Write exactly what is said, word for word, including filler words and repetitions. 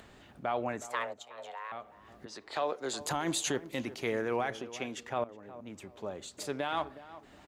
about when it's time to change it out. There's a color, there's a time strip indicator that will actually change color when it needs replaced. So now